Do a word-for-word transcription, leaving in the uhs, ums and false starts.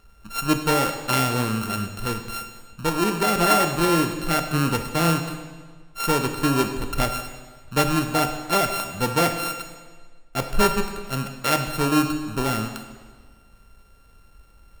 Football Island on tape. But we've got our brave Captain Defiant, so the crew would protect. But he's got us, the best. A perfect and absolute blank.